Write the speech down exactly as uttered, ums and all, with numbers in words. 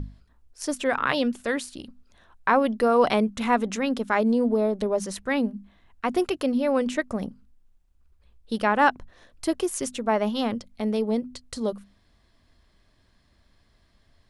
"Sister, I am thirsty. I would go and have a drink if I knew where there was a spring. I think I can hear one trickling." He got up, took his sister by the hand, and they went to look.